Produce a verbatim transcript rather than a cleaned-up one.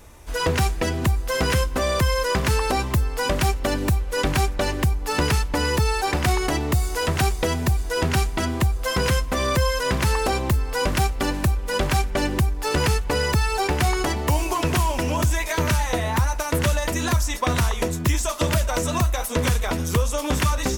Rozumiem zwalić